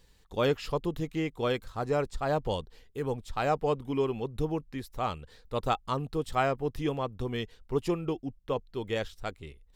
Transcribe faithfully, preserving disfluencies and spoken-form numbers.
কয়েক শত থেকে কয়েক হাজার ছায়াপথ এবং ছায়াপথগুলোর মধ্যবর্তী স্থান তথা আন্তঃছায়াপথীয় মাধ্যমে প্রচণ্ড উত্তপ্ত গ্যাস থাকে